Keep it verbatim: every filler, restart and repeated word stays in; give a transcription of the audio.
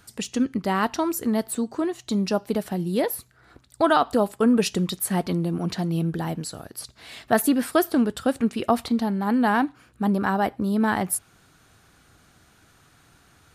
bestimmten Datums in der Zukunft den Job wieder verlierst oder ob du auf unbestimmte Zeit in dem Unternehmen bleiben sollst. Was die Befristung betrifft und wie oft hintereinander man dem Arbeitnehmer als